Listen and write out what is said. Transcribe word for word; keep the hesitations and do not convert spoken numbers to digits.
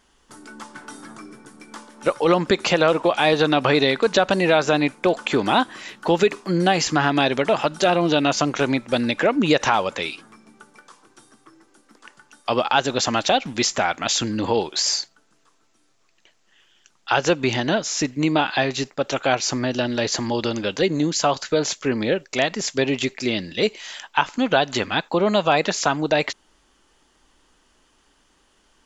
र Olympic खेलहरूको आयोजना भइरहेको जापानी राजधानी टोकियोमा कोभिड उन्नाइस महामारीबाट हजारौं जना संक्रमित बन्ने क्रम यथावतै। अब आजको समाचार विस्तारमा सुन्नुहोस्। आज बिहान सिडनीमा आयोजित पत्रकार सम्मेलनलाई सम्बोधन गर्दै न्यू साउथ वेल्स प्रिमियर ग्ल्याडिस बेरिजिक्लियनले आफ्नो राज्यमा कोरोना भाइरस सामुदायिक